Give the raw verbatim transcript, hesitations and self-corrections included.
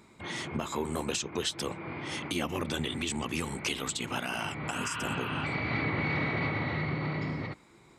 bajo un nombre supuesto y abordan el mismo avión que los llevará a Estambul.